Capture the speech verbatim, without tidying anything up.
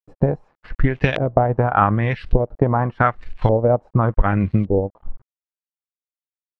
spielte er bei der Armeesportgemeinschaft Vorwärts Neubrandenburg.